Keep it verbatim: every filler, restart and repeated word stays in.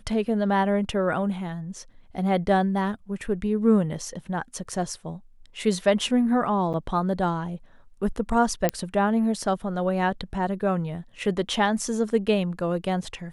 taken the matter into her own hands, and had done that which would be ruinous if not successful. She was venturing her all upon the die, with the prospects of drowning herself on the way out to Patagonia, should the chances of the game go against her.